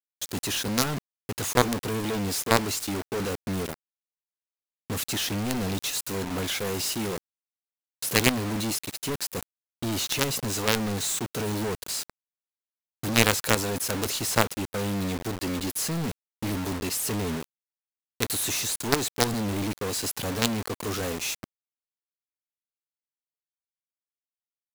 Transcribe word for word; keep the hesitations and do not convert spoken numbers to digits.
что тишина – это форма проявления слабости и ухода от мира. Но в тишине наличествует большая сила. В старинных буддийских текстах есть часть, называемая сутрой лотос. В ней рассказывается о бодхисаттве по имени Будда медицины или Будда исцеления. Это существо исполнено великого сострадания к окружающим.